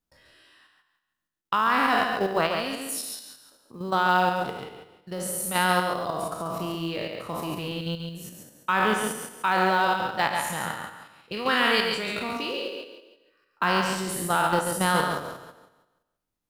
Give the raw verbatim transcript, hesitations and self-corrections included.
I have always loved the smell of coffee, coffee beans. I just, I love that smell. Even when I didn't drink coffee, I used to just love the smell of